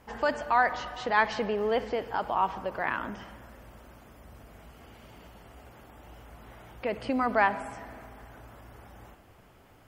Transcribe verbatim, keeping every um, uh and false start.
The foot's arch should actually be lifted up off of the ground. Good, two more breaths.